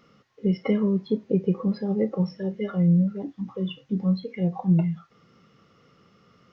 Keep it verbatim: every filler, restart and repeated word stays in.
Les stéréotypes étaient conservés pour servir à une nouvelle impression identique à la première.